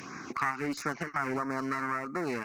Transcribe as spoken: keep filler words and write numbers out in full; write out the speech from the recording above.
Kahve içmekten ayrılamayanlar vardır ya.